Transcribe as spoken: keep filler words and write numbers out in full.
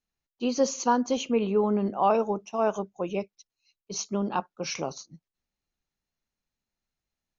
Dieses zwanzig Millionen Euro teure Projekt ist nun abgeschlossen.